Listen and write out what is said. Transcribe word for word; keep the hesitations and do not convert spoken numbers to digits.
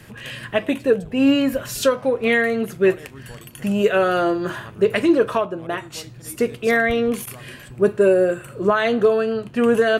I picked up these circle earrings with the, um, they, I think they're called the matchstick earrings with the line going through them.